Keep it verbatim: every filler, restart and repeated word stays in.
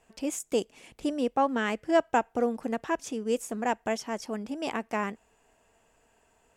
อทิสติกที่มีเป้าหมายเพื่อปรับปรุงคุณภาพชีวิตสำหรับประชาชนที่มีอาการ